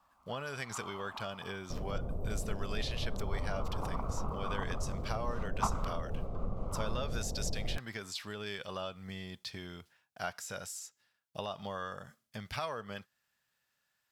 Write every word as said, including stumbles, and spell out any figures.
One of the things that we worked on is what is the relationship that we have to things, whether it's empowered or disempowered. So I love this distinction because it's really allowed me to access a lot more empowerment.